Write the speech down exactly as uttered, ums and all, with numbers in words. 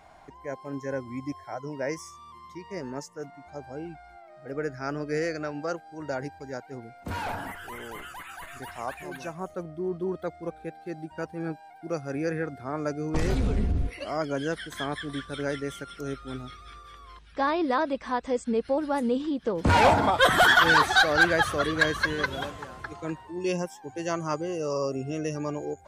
के अपन जरा वी दिखा दूं गाइस। ठीक है, मस्त दिखा भाई, बड़े बड़े धान हो गए, एक नंबर, फुल दाढ़ी खो जाते हो तो दिखा तो जहाँ तक दूर दूर तक पूरा खेत खेत दिखा थे में पूरा हरियर हरियर धान लगे हुए हैं। आ गजब के साथ में दिखा गाइस, देख सकते हो कौन है काय ला दिखा था इस नेपोरवा नहीं तो सॉरी गाइस सॉरी गाइस कन पूले है छोटे जान हावे और इहे ले हमन ओ